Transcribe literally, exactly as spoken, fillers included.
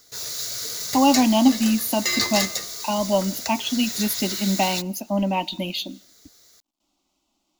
However, none of these subsequent albums actually existed in Bang's own imagination.